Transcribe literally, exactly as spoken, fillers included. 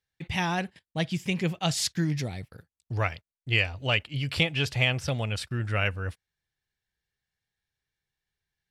pad like you think of a screwdriver. Right. Yeah. Like you can't just hand someone a screwdriver if